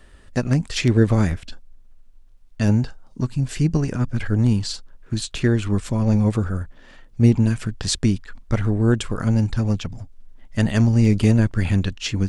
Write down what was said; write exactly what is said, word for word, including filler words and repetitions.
At length she revived, and, looking feebly up at her niece, whose tears were falling over her, made an effort to speak, but her words were unintelligible, and Emily again apprehended she was